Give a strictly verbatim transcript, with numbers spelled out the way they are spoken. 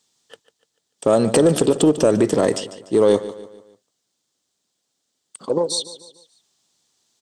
فهنتكلم في اللابتوب بتاع البيت العادي، ايه رأيك؟ خلاص.